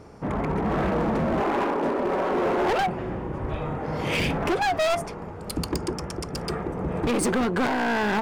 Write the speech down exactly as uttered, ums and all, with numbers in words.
Come on, Beast. He's a good girl.